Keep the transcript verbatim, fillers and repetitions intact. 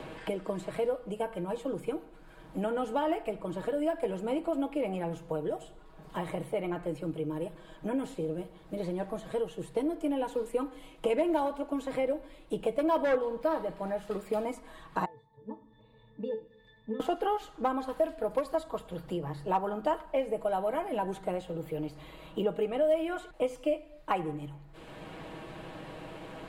que el consejero diga que no hay solución. No nos vale que el consejero diga que los médicos no quieren ir a los pueblos a ejercer en atención primaria. No nos sirve. Mire, señor consejero, si usted no tiene la solución, que venga otro consejero y que tenga voluntad de poner soluciones a esto, ¿no? Bien, nosotros vamos a hacer propuestas constructivas. La voluntad es de colaborar en la búsqueda de soluciones. Y lo primero de ellos es que hay dinero.